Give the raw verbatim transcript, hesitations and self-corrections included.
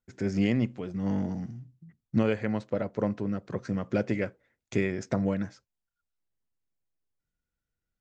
estés bien y pues no, no dejemos para pronto una próxima plática que están buenas.